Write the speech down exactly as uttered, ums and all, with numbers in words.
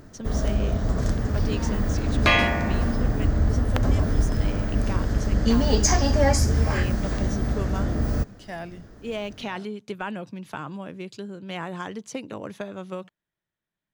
som sagde, og det er ikke sådan skizofrent ment, men ligesom fornemmelsen af en gang, altså en gang, der passede på mig. Kærlig. Ja, kærlig. Det var nok min farmor i virkeligheden, men jeg har aldrig tænkt over det, før jeg var voksen.